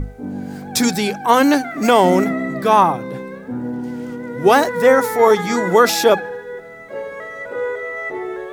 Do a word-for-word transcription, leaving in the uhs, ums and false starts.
to the unknown God. What therefore you worship